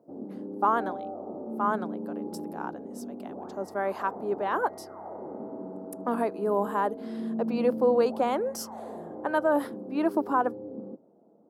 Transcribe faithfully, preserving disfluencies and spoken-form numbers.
finally, finally got into the garden this weekend, which I was very happy about. I hope you all had a beautiful weekend. Another beautiful part of